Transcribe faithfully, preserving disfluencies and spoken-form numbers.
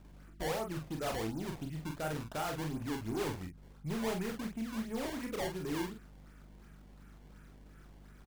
Pode se dar ao luxo de ficar em casa no dia de hoje, no momento em que milhões de brasileiros